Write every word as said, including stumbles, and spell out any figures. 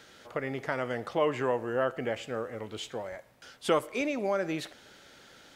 Put any kind of enclosure over your air conditioner, it'll destroy it. So if any one of these